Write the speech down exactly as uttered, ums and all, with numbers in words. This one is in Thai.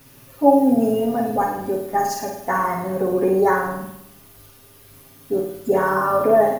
พรุ่งนี้มันวันหยุดราชการรู้หรือยังหยุดยาวด้วย